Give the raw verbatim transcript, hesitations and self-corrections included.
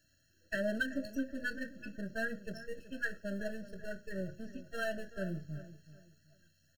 Además existen otras dificultades que surgen al cambiar el soporte del físico al electronismo.